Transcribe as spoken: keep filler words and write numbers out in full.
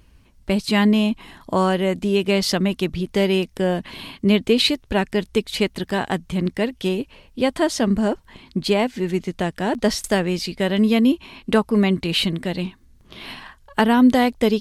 पहचानें और दिए गए समय के भीतर एक निर्देशित प्राकृतिक क्षेत्र का अध्ययन करके यथासंभव जैव विविधता का दस्तावेजीकरण यानी डॉक्यूमेंटेशन करें। आरामदायक तरीके